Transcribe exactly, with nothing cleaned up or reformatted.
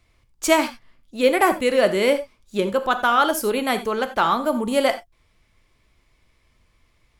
ச்சே, என்னடா தெரு அது? எங்க பார்த்தாலும் சொறி நாய் தொல்லை தாங்க முடியல.